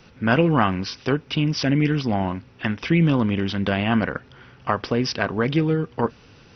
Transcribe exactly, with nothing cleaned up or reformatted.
Metal rungs thirteen centimeters long and three millimeters in diameter are placed at regular or